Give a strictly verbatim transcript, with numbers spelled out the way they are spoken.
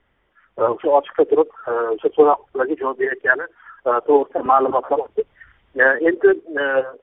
o'sha ochiqda turib o'sha so'roqlarga javob berayotgani to'g'risida ma'lumotlar oldik. Endi